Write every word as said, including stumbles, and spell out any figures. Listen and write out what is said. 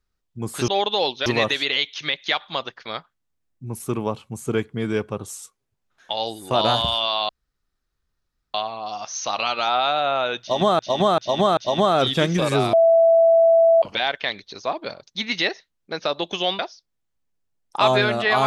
Mısır Kız orada olacak. Yine de var. bir ekmek yapmadık mı? Mısır var. Mısır ekmeği de yaparız. Sarar. Allah. Aa, sarar ha. Cin Ama cin ama cin ama cin ama cini erken gideceğiz. sarar. Ve erken gideceğiz abi. Gideceğiz. Mesela dokuz on. Abi Aynen. önce